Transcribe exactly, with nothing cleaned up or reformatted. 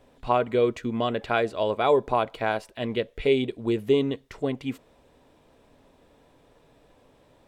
Podgo to monetize all of our podcasts and get paid within twenty